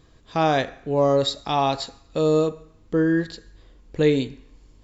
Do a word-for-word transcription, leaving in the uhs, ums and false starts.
I was at a bird play